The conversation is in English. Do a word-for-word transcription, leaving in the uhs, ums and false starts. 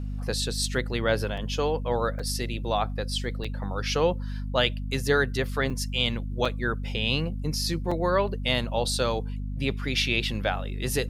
that's just strictly residential or a city block that's strictly commercial? Like, is there a difference in what you're paying in Super World and also the appreciation value? Is it